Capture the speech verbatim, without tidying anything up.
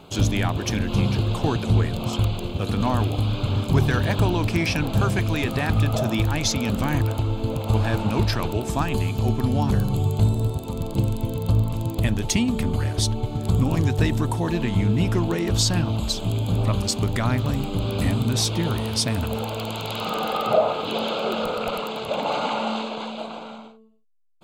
is the opportunity to record the whales, but the narwhal, with their echolocation perfectly adapted to the icy environment, will have no trouble finding open water. And the team can rest knowing that they've recorded a unique array of sounds from this beguiling and mysterious animal.